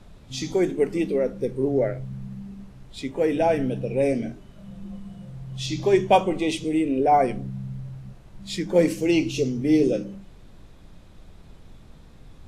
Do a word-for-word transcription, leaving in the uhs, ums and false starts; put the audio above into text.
Shikoj të përditurat të tepruara. Shikoj lajme të rreme. Shikoj papërgjegjshmërinë në lajm. Shikoj frikë që mbillet.